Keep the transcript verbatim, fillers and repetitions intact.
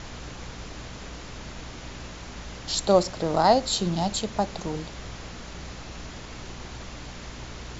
что скрывает щенячий патруль?